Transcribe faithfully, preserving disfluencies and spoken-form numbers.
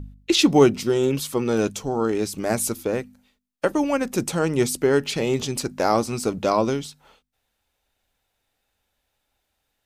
It's your boy Dreams from the notorious Mass Effect. Ever wanted to turn your spare change into thousands of dollars?